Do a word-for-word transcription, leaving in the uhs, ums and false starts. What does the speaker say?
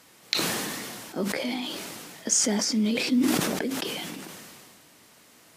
Okay, assassination will begin.